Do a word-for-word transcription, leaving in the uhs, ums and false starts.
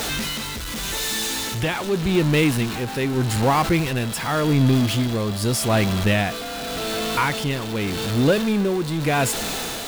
That would be amazing if they were dropping an entirely new hero just like that. I can't wait. Let me know what you guys